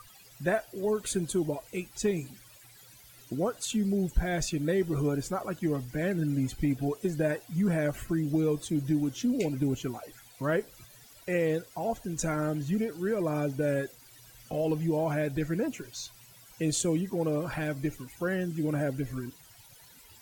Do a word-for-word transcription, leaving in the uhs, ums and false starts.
that works until about eighteen. Once you move past your neighborhood, it's not like you're abandoning these people. It's that you have free will to do what you want to do with your life, right? And oftentimes you didn't realize that all of you all had different interests. And so you're going to have different friends. You're going to have different